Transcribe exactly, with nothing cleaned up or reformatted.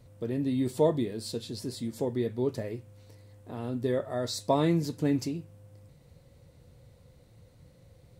But in the euphorbias, such as this Euphorbia botae, uh, there are spines aplenty,